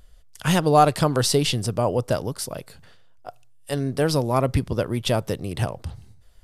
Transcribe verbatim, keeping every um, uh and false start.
I have a lot of conversations about what that looks like. And there's a lot of people that reach out that need help.